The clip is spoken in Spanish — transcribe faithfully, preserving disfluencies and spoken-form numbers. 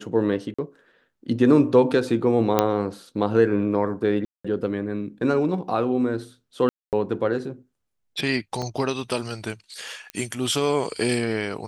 por México y tiene un toque así como más, más del norte, diría yo también, en, en algunos álbumes, sobre todo, ¿te parece? Sí, concuerdo totalmente. Incluso eh,